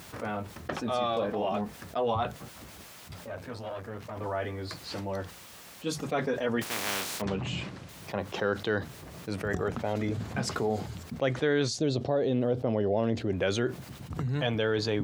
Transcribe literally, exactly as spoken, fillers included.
found since you uh, played a, a lot. More. A lot. Yeah, it feels a lot like Earthbound. The writing is similar. Just the fact that everything has so much kind of character is very Earthboundy. That's cool. Like there's there's a part in Earthbound where you're wandering through a desert, mm-hmm. and there is a